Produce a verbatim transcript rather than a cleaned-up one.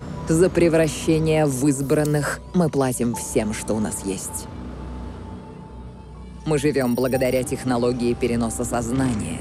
За превращение в избранных мы платим всем, что у нас есть. Мы живем благодаря технологии переноса сознания.